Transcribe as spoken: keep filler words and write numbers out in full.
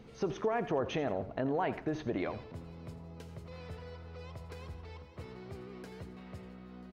Subscribe to our channel and like this video.